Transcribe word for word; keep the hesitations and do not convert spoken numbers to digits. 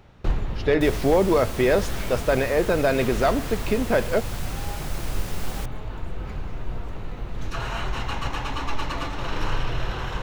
Stell dir vor, du erfährst, dass deine Eltern deine gesamte Kindheit öffnen.